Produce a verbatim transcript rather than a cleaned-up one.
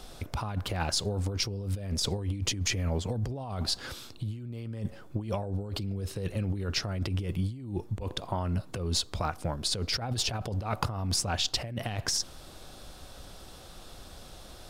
like podcasts or virtual events or YouTube channels or blogs, you name it, we are working with it and we are trying to get you booked on those platforms. So travis chappell dot com slash ten X